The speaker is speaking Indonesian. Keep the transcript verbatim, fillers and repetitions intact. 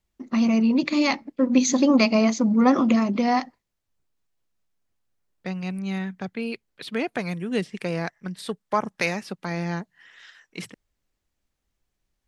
Akhir-akhir ini kayak lebih sering deh, kayak sebulan udah ada. Pengennya, tapi sebenarnya pengen juga sih kayak mensupport ya supaya